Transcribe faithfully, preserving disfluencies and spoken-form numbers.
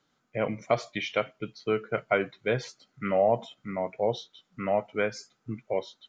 Er umfasst die Stadtbezirke Alt-West, Nord, Nordost, Nordwest und Ost.